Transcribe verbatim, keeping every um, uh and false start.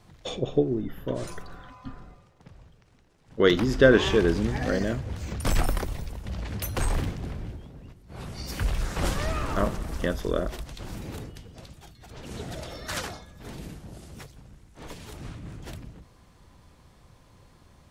Holy fuck. Wait, he's dead as shit, isn't he, right now? Oh, cancel that.